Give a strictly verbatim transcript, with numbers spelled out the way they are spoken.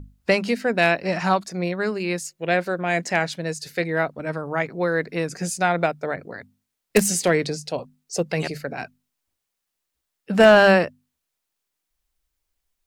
Thank you for that. It helped me release whatever my attachment is to figure out whatever right word is, because it's not about the right word. It's the story you just told. So thank yep. you for that. The